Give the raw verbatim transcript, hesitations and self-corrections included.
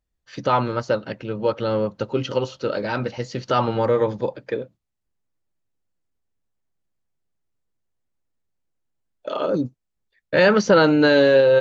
في طعم مثلا اكل في بقك لما ما بتاكلش خالص وتبقى جعان، بتحس في طعم مراره في بقك كده. آه، يعني مثلا